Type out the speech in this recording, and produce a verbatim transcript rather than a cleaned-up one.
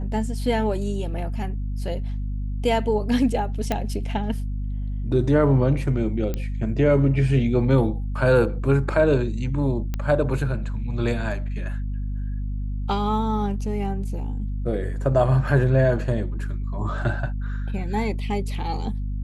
但是虽然我一也没有看，所以第二部我更加不想去看。对，第二部完全没有必要去看，第二部就是一个没有拍的，不是拍了一部拍的不是很成功的恋爱片。哦，这样子啊。对，他哪怕拍成恋爱片也不成功。天，那也太差了。